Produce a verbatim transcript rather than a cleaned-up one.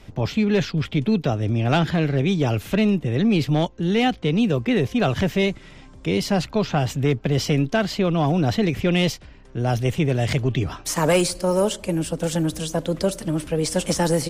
posible sustituta de Miguel Ángel Revilla al frente del mismo, le ha tenido que decir al jefe que esas cosas de presentarse o no a unas elecciones las decide la Ejecutiva. Sabéis todos que nosotros en nuestros estatutos tenemos previstos esas decisiones